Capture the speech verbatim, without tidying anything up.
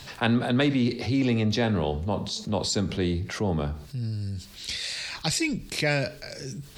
And and maybe healing in general, not not simply trauma. Mm. I think uh,